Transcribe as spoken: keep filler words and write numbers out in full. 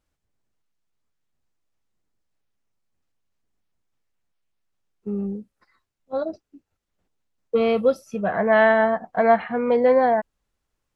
مم. خلاص. بصي بقى، انا انا هحمل لنا